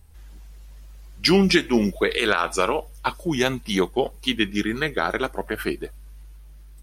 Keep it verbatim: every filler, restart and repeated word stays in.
Giunge dunque Elazaro, a cui Antioco chiede di rinnegare la propria fede.